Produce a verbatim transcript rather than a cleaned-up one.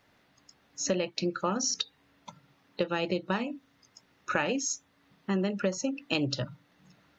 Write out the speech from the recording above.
selecting cost divided by price and then pressing enter.